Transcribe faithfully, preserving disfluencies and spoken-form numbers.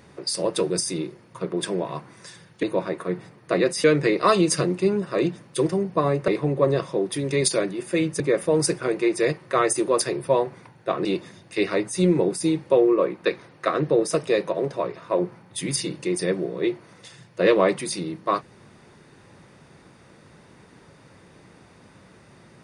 所做嘅事。佢補充話，呢個係佢第一次。橡皮埃爾曾經喺總統拜登空軍一號專機上以飛機嘅方式向記者介紹過情況，但而其喺詹姆斯布雷迪簡報室嘅講台後主持記者會。第一位主持白